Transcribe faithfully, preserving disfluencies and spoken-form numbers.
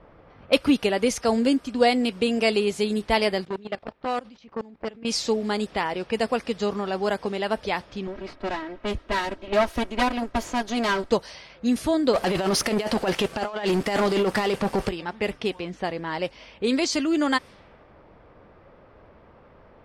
È qui che l'adesca un ventiduenne bengalese in Italia dal duemilaquattordici con un permesso umanitario che da qualche giorno lavora come lavapiatti in un ristorante. È tardi, le offre di darle un passaggio in auto. In fondo avevano scambiato qualche parola all'interno del locale poco prima, perché pensare male? E invece lui non ha...